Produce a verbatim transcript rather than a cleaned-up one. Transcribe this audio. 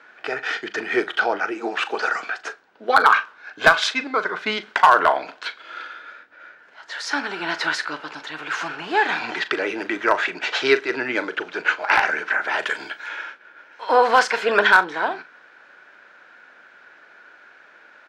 ut en högtalare i åskådarrummet. Voilà! La cinématographie parlante. Jag tror sannoliken att du har skapat något revolutionerande. Vi spelar in en biograffilm helt i den nya metoden och erövrar världen. Och vad ska filmen handla om?